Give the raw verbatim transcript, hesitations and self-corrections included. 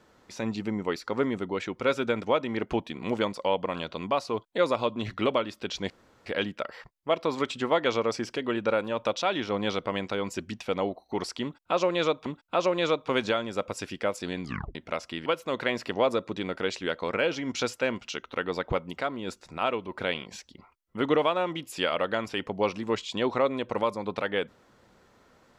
sędziwymi wojskowymi wygłosił prezydent Władimir Putin, mówiąc o obronie Donbasu i o zachodnich globalistycznych elitach. Warto zwrócić uwagę, że rosyjskiego lidera nie otaczali żołnierze pamiętający bitwę na Łuku Kurskim, a żołnierze, a żołnierze odpowiedzialni za pacyfikację między i praskiej. Obecne ukraińskie władze Putin określił jako reżim przestępczy, którego zakładnikami jest naród ukraiński. Wygórowane ambicje, arogancja i pobłażliwość nieuchronnie prowadzą do tragedii.